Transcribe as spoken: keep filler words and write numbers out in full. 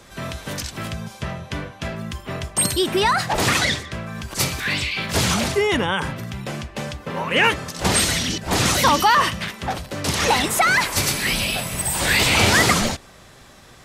行くよ。痛えな。おりゃそこ連射。